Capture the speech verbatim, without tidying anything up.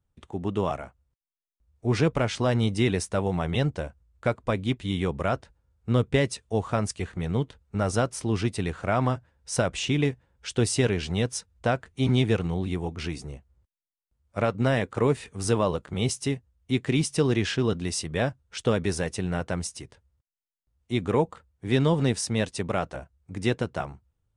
будуара. Уже прошла неделя с того момента, как погиб ее брат, но пять оханских минут назад служители храма сообщили, что серый жнец так и не вернул его к жизни. Родная кровь взывала к мести, и Кристел решила для себя, что обязательно отомстит. Игрок, виновный в смерти брата, где-то там.